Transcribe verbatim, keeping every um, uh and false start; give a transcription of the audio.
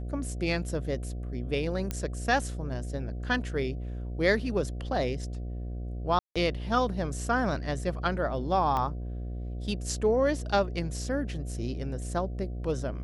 circumstance of its prevailing successfulness in the country where he was placed, while it held him silent as if under a law, heaped stores of insurgency in the Celtic bosom.